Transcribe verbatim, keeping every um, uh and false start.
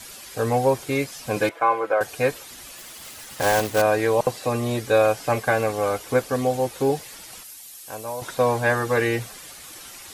removal keys, and they come with our kit. And uh, you'll also need uh, some kind of a clip removal tool. And also everybody